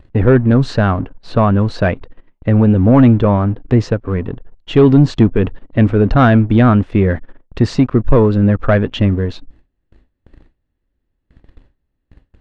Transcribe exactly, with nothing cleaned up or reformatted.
They heard no sound, saw no sight, and when the morning dawned they separated, chilled and stupid, and for the time beyond fear, to seek repose in their private chambers.